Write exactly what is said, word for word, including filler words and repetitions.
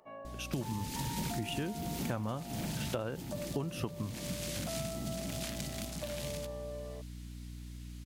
Stuben, Küche, Kammer, Stall und Schuppen.